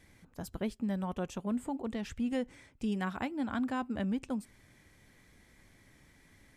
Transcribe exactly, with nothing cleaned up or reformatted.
Das berichten der Norddeutsche Rundfunk und der Spiegel, die nach eigenen Angaben Ermittlungs